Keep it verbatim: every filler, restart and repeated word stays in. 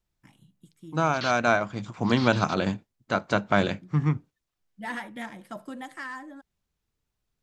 ไหนอีกทีหได้นึ่งได้ได้โอเคครับผมไม่มีปัญหาเลยจัดจัดไปเลย ได้ได้ขอบคุณนะคะ